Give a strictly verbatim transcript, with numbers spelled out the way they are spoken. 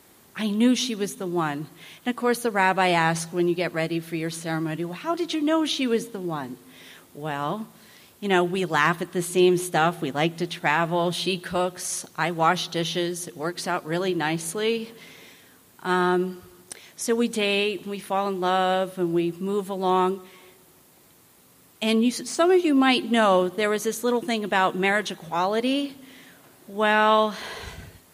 I knew she was the one. And of course, the rabbi asked when you get ready for your ceremony, well, how did you know she was the one? Well, you know, we laugh at the same stuff. We like to travel. She cooks. I wash dishes. It works out really nicely. Um, so we date, we fall in love, and we move along. And you, some of you might know there was this little thing about marriage equality. Well,